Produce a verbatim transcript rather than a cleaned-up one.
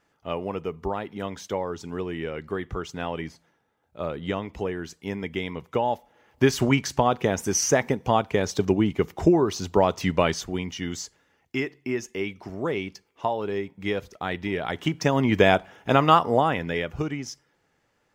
uh, one of the bright young stars and really uh, great personalities, uh, young players in the game of golf. This week's podcast, this second podcast of the week, of course, is brought to you by Swing Juice. It is a great holiday gift idea. I keep telling you that, and I'm not lying. They have hoodies,